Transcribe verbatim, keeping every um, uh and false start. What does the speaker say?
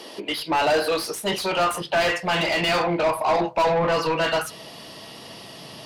Nicht mal, also es ist nicht so, dass ich da jetzt meine Ernährung drauf aufbaue oder so, oder dass